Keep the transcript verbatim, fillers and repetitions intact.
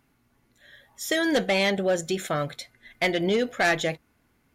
Soon the band was defunct, and a new project